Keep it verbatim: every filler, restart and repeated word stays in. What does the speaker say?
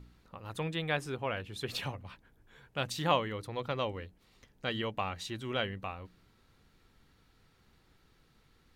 好，那中间应该是后来去睡觉了吧？那七号有从头看到尾，那也有把协助赖云把